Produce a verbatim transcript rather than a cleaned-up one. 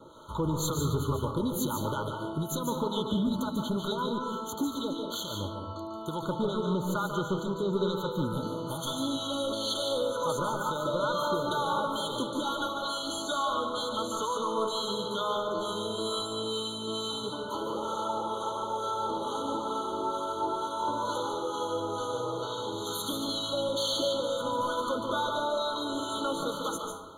Con il sorriso sulla bocca. Iniziamo, Dad. Iniziamo con i piluli tattici nucleari. Squiglie scemo. Devo capire un messaggio sottinteso delle fatine. Eh? Ah, grazie, grazie. Tu piano i sogni, ma sono ricordi. Squiglie scemo, è colpa del vino se basta.